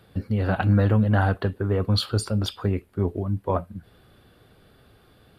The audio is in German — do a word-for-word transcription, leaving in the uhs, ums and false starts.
Senden Ihre Anmeldung innerhalb der Bewerbungsfrist an das Projektbüro in Bonn.